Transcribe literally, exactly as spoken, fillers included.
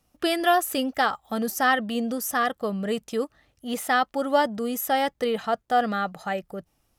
उपेन्द्र सिंहका अनुसार बिन्दुसारको मृत्यु इसापूर्व दुई सय त्रिहत्तरमा भएको